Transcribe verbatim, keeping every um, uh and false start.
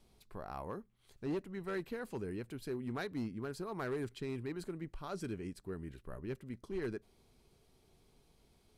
per hour. Now you have to be very careful there. You have to say, well, you might be, you might have said, oh, my rate of change, maybe it's going to be positive eight square meters per hour. But you have to be clear that